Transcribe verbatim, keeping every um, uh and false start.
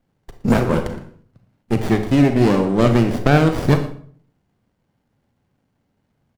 Now what? It's your key to be a loving spouse? Yep.